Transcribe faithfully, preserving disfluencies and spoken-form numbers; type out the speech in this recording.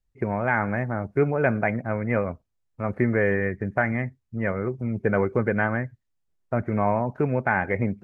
chúng nó làm ấy, mà cứ mỗi lần đánh à, nhiều làm phim về chiến tranh ấy, nhiều lúc chiến đấu với quân Việt Nam ấy, xong chúng nó cứ mô tả cái hình